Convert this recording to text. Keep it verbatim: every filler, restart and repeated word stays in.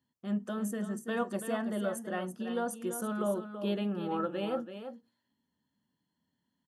Entonces espero que sean de los tranquilos que solo quieren morder